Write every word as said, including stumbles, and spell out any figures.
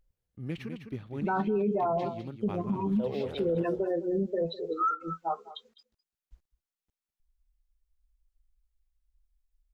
مےٚ چھُنہٕ بیٚہوٲنی یِمن پلون